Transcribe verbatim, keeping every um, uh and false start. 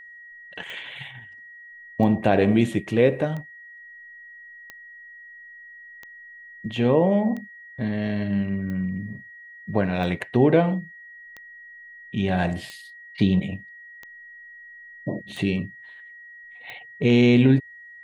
Montar en bicicleta. Yo, em, bueno, la lectura y al cine. Sí. El